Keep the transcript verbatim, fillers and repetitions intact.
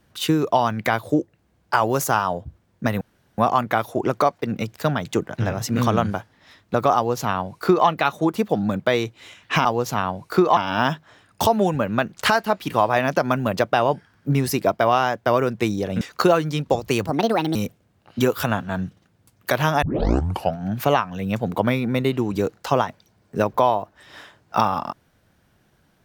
ชื่อออนกาคุอัลเวอร์ซาวหมายถึงว่าออนกาคุแล้วก็เป็นเครื่องหมายจุดอะไรวะซิมิคอลอนป่ะแล้วก็อัลเวอร์ซาวคือออนกาคุที่ผมเหมือนไปหาอัลเวอร์ซาวคือหาข้อมูลเหมือนมันถ้าถ้าผิดขออภัยนะแต่มันเหมือนจะแปลว่ามิวสิกอะแปลว่าแปลว่าดนตรีอะไรอย่างเงี้ยคือเอาจริงๆปกติผมไม่ได้ดูอนิเมะเยอะขนาดนั้นกระทั่งของฝรั่งอะไรเงี้ยผมก็ไม่ไม่ได้ดูเยอะเท่าไหร่แล้วก็อ่า